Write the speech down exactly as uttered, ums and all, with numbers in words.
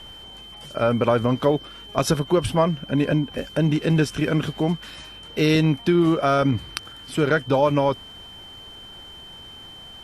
um, by daai winkel as 'n verkoopsman in die in, in die industrie ingekom en toe um, so ruk daarna